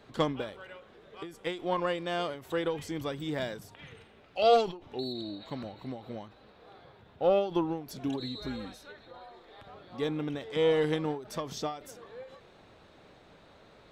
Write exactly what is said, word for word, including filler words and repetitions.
comeback. It's eight one right now, and Fredo seems like he has all the oh, come on, come on, come on. All the room to do what he please. Getting them in the air, hitting them with tough shots.